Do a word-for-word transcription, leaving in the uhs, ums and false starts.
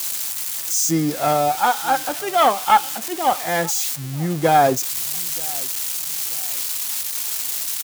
See, uh, I, I, I think I'll, I, I think I'll ask you guys